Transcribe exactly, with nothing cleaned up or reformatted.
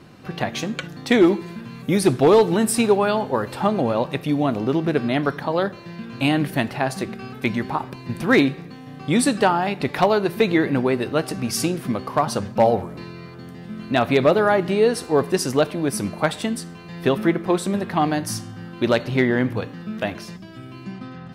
protection. Two, use a boiled linseed oil or a tung oil if you want a little bit of an amber color and fantastic figure pop. And three, use a dye to color the figure in a way that lets it be seen from across a ballroom. Now, if you have other ideas or if this has left you with some questions, feel free to post them in the comments. We'd like to hear your input. Thanks.